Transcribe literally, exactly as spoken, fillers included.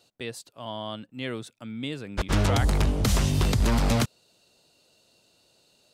based on Nero's amazing new track.